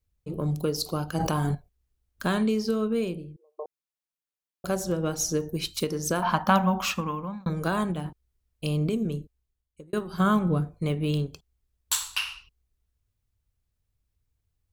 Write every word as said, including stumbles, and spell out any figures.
mu kwezi kwa kataano kandi izooba eri abakazi babaasize kwihikiriza hatariho kushorora omu nganda, endimi, eby'obuhangwa n'ebindi.